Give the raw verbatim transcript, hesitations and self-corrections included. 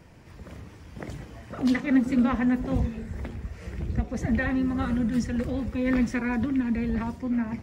Ang laki ng simbahan na to. Tapos ang daming mga ano dun sa loob, kaya lang sarado na dahil hapon na.